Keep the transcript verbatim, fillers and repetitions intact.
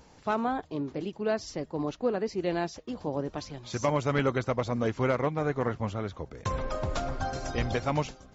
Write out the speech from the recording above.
Fama en películas como Escuela de Sirenas y Juego de Pasiones. Sepamos también lo que está pasando ahí fuera. Ronda de corresponsales COPE. Empezamos